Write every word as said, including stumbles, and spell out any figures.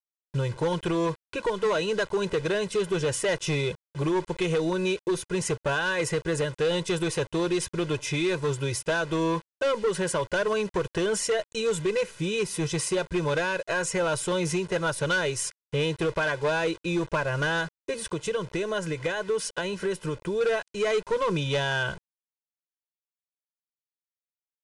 No encontro, que contou ainda com integrantes do G sete, grupo que reúne os principais representantes dos setores produtivos do Estado, ambos ressaltaram a importância e os benefícios de se aprimorar as relações internacionais entre o Paraguai e o Paraná e discutiram temas ligados à infraestrutura e à economia.